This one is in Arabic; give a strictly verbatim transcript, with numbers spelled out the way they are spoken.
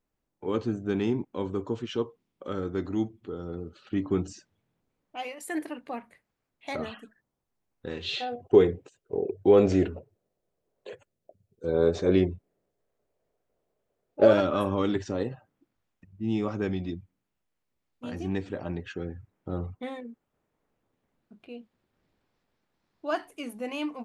What is the name of the coffee shop uh, the group uh, frequents؟ ايوه سنترال بارك. حلوه صح دي. ماشي يلا. بوينت واحد صفر. آه سليم. اه واحد اه هقول لك صحيح، اديني واحدة ميديم، عايزين ميديم. نفرق عنك شوية. اه امم اوكي. What is the name of